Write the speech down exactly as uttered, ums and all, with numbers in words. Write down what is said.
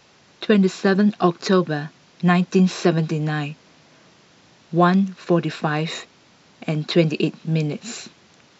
twenty-seventh October nineteen seventy-nine, one forty-five and twenty-eight minutes.